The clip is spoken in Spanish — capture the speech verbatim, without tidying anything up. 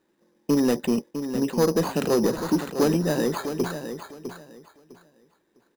en la que mejor desarrolla sus cualidades.